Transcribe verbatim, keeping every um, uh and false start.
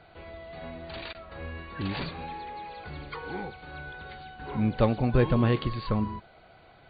Isso. Então completamos a requisição